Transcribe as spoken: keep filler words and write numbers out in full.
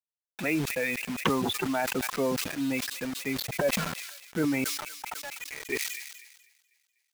claims that it improves tomato growth and makes them taste better remains uncontested.